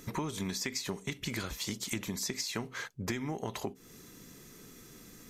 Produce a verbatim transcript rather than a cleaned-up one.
Il compose d'une section épigraphique et d'une section démo-anthropologique.